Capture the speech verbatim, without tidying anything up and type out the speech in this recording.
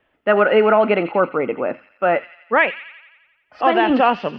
that would it would all get incorporated with. But right. Spending, oh, that's awesome.